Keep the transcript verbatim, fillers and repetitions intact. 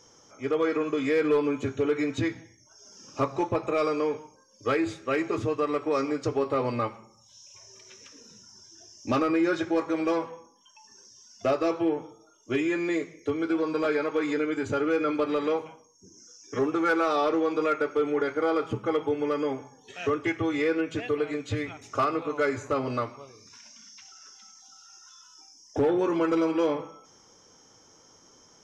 ఇరవై రెండు ఏలో నుంచి తొలగించి హక్కు పత్రాలను రైస్ రైతు సోదరులకు అందించబోతా ఉన్నాం. మన నియోజకవర్గంలో దాదాపు వెయ్యిన్ని తొమ్మిది వందల ఎనభై ఎనిమిది సర్వే నెంబర్లలో రెండు వేల ఆరు వందల డెబ్బై మూడు ఎకరాల చుక్కల భూములను ట్వంటీ టూ ఏ నుంచి తొలగించి కానుకగా ఇస్తా ఉన్నాం. కోవూరు మండలంలో